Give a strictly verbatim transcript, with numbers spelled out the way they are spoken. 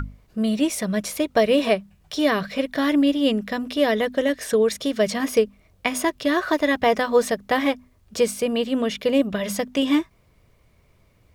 मेरी समझ से परे है कि आख़िरकार मेरी इनकम के अलग अलग सोर्स की वजह से ऐसा क्या खतरा पैदा हो सकता है जिससे मेरी मुश्किलें बढ़ सकती हैं।